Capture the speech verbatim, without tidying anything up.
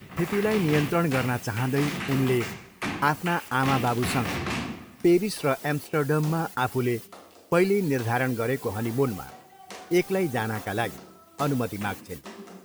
स्थितिलाई नियन्त्रण गर्न चाहँदै उनले आफ्ना आमाबाबुसँग पेरिस र एम्स्टर्डममा आफूले पहिले निर्धारण गरेको हनिमुनमा एक्लै जानका लागि अनुमति माग्छिन्।